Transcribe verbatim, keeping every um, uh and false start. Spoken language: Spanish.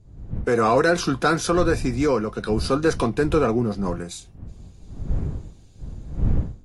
Pero ahora el sultán solo decidió, lo que causó el descontento de algunos nobles.